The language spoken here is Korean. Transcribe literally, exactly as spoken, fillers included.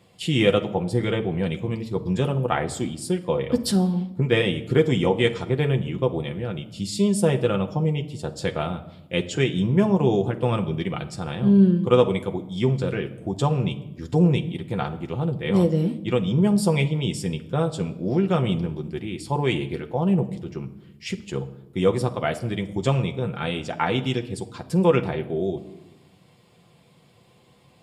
키라도 검색을 해보면 이 커뮤니티가 문제라는 걸 알 수 있을 거예요. 그렇죠. 근데 그래도 여기에 가게 되는 이유가 뭐냐면 이 디씨인사이드라는 커뮤니티 자체가 애초에 익명으로 활동하는 분들이 많잖아요. 음. 그러다 보니까 뭐 이용자를 고정닉, 유독닉 이렇게 나누기도 하는데요. 네네. 이런 익명성의 힘이 있으니까 좀 우울감이 있는 분들이 서로의 얘기를 꺼내놓기도 좀 쉽죠. 그 여기서 아까 말씀드린 고정닉은 아예 이제 아이디를 계속 같은 거를 달고